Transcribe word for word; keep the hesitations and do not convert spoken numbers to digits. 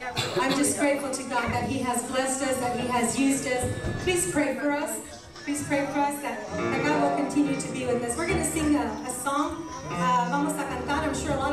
I'm just grateful to God that He has blessed us, that He has used us. Please pray for us. Please pray for us that, that God will continue to be with us. We're going to sing a, a song. Uh, vamos a cantar. I'm sure a lot of